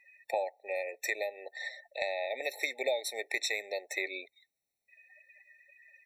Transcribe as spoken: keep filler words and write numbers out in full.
partner, till en, eh, men ett skivbolag som vill pitcha in den till